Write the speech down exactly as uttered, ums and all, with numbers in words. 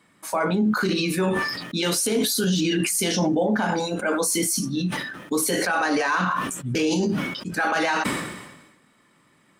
forma incrível, e eu sempre sugiro que seja um bom caminho para você seguir, você trabalhar bem e trabalhar